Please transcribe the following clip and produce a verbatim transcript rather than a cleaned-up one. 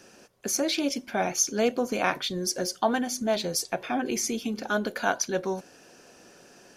Associated Press labeled the actions as "ominous measures apparently seeking to undercut liberal..."